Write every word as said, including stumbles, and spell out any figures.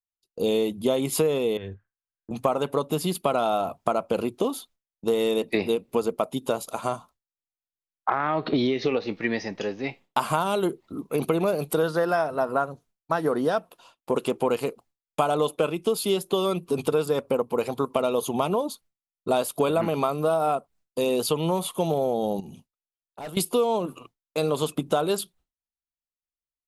Eh, ya hice un par de prótesis para, para perritos de, de, Sí. de, pues de patitas, ajá. Ah, ok, y eso los imprimes en tres D. Ajá, lo- lo imprimo en tres D la, la gran mayoría, porque por ejemplo, para los perritos sí es todo en, en tres D, pero por ejemplo, para los humanos, la escuela Ujú. me manda, eh, son unos como, ¿has visto en los hospitales?